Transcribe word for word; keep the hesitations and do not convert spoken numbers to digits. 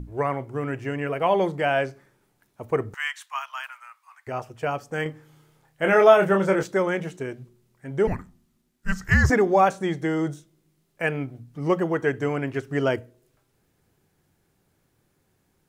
Ronald Bruner Junior, like all those guys, have put a big spotlight on the, on the Gospel Chops thing. And there are a lot of drummers that are still interested in doing it. It's easy to watch these dudes and look at what they're doing and just be like,